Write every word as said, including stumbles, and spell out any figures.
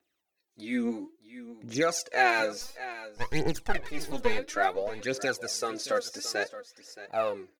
You, you, just as, it's a pretty peaceful day of travel, and just as the sun starts to set, um,